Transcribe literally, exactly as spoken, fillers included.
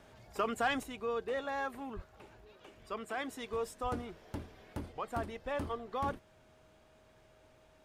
Sometimes he go day level, sometimes he go stony, but I depend on God.